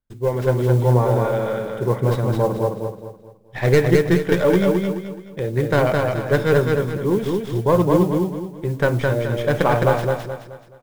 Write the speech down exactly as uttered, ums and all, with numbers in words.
اسبوع مثلا يوم جمعه تروح مثلا مره. الحاجات دي بتفرق قوي ان انت هتدخر فلوس، وبرضه انت مش مش قافل على نفسك.